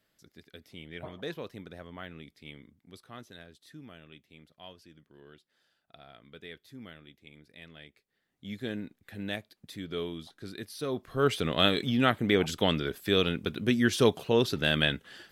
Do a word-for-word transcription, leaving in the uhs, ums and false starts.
a, a team. They don't have a baseball team, but they have a minor league team. Wisconsin has two minor league teams, obviously the Brewers, um, but they have two minor league teams, and like you can connect to those because it's so personal. Uh, you're not going to be able to just go onto the field, and but but you're so close to them, and